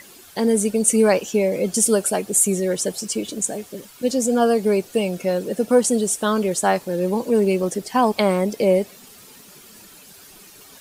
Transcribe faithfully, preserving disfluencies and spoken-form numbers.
And as you can see right here, it just looks like the Caesar substitution cipher, which is another great thing, because if a person just found your cipher, they won't really be able to tell, and it